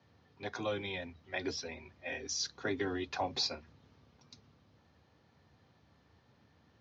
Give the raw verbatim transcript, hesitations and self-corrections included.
Nickelodeon Magazine as Gregory Thompson.